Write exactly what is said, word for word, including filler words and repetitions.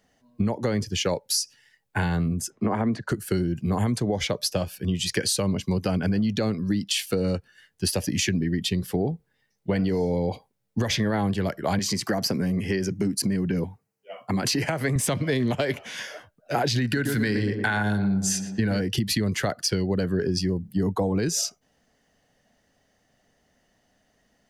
not going to the shops and not having to cook food, not having to wash up stuff, and you just get so much more done. And then you don't reach for the stuff that you shouldn't be reaching for. When you're rushing around, you're like, I just need to grab something. Here's a Boots meal deal. Yeah. I'm actually having something like actually good, good for me. me. And, you know, it keeps you on track to whatever it is your, your goal is.